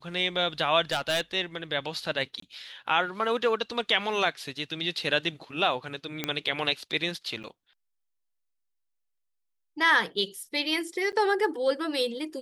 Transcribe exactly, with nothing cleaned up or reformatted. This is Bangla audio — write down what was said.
ওখানে বা যাওয়ার যাতায়াতের মানে ব্যবস্থাটা কি? আর মানে ওটা ওটা তোমার কেমন লাগছে যে তুমি যে ছেড়াদ্বীপ ঘুরলা, ওখানে তুমি মানে কেমন এক্সপিরিয়েন্স ছিল? না, এক্সপিরিয়েন্সটা তো তোমাকে বলবো মেইনলি